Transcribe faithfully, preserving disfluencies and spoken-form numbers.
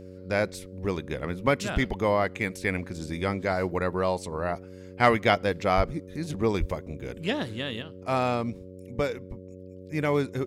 That's really good. I mean, as much yeah. as people go, oh, I can't stand him because he's a young guy or whatever else, or how, how he got that job, he, he's really fucking good. Yeah, yeah, yeah. Um, but, you know,